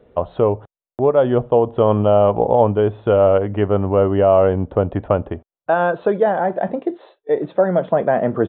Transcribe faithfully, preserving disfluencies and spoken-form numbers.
So what are your thoughts on uh, on this, uh, given where we are in twenty twenty? Uh, so yeah, I, I think it's it's very much like that Emperor's